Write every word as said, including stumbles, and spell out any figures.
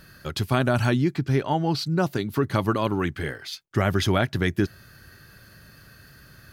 to find out how you could pay almost nothing for covered auto repairs. Drivers who activate this